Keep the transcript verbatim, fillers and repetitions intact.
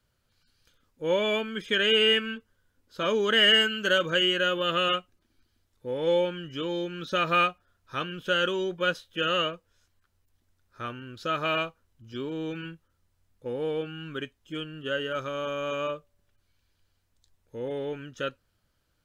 ओम श्रीं सौरेन्द्र भैरवः ओम जूं सः हंसरूपश्च हंसः जूं ओम मृत्युंजयः ओम चत्